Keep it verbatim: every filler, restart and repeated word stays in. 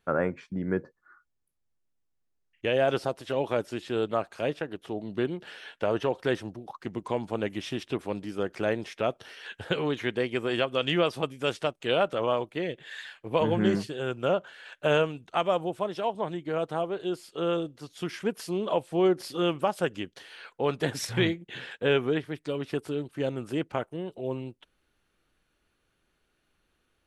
dann eigentlich nie mit. Ja, ja, das hatte ich auch, als ich äh, nach Kreischer gezogen bin. Da habe ich auch gleich ein Buch ge- bekommen von der Geschichte von dieser kleinen Stadt, wo ich mir denke, so, ich habe noch nie was von dieser Stadt gehört, aber okay, warum Mhm. nicht, äh, ne? Ähm, aber wovon ich auch noch nie gehört habe, ist äh, zu schwitzen, obwohl es äh, Wasser gibt. Und deswegen äh, würde ich mich, glaube ich, jetzt irgendwie an den See packen und